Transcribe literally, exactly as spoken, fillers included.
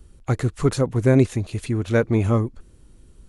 I could put up with anything if you would let me hope.